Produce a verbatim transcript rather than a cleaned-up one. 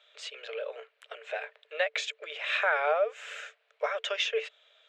Seems a little unfair. Next we have... Wow, Toy Story